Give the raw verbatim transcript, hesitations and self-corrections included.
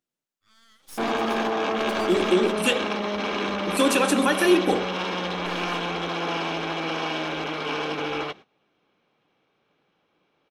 O, o, porque, porque o Ancelotti não vai cair, pô.